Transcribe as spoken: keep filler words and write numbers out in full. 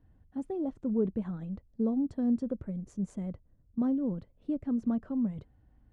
As they left the wood behind, Long turned to the prince and said, "My lord, here comes my comrade."